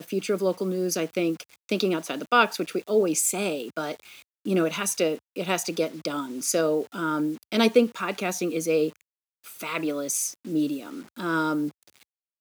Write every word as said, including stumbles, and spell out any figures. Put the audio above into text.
future of local news, I think, thinking outside the box, which we always say, but you know, it has to it has to get done. So, um, and I think podcasting is a fabulous medium. Um,